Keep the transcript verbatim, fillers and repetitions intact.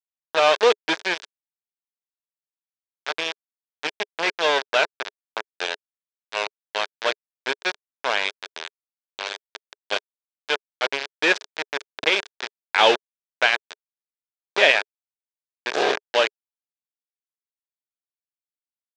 Uh, look, this is, I mean, we could take a lesson from this. Uh, like, like, this is strange. But, just, I mean, this, in this case, is out fast. Yeah, yeah. This is, like,